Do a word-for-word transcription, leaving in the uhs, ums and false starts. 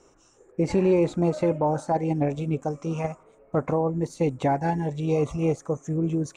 इसीलिए इसमें से बहुत सारी एनर्जी निकलती है। पेट्रोल में से ज़्यादा एनर्जी है, इसलिए इसको फ्यूल यूज़